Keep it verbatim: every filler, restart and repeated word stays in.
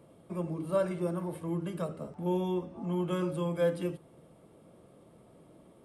मुर्तज़ा अली जो है ना वो फ्रूट नहीं खाता, वो नूडल्स हो गए, चिप्स